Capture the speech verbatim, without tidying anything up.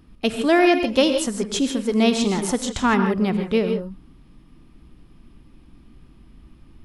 A flurry at the gates of the chief of the nation at such a time would never do.